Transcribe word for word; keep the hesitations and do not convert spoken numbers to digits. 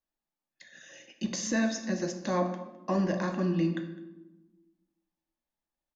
It serves as a stop on the Avon Link.